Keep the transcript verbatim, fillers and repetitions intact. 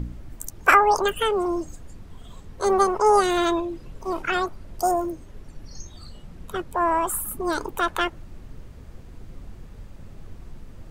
Pauwi na kami. And then, ayan, yung arte. Tapos, yan, itatap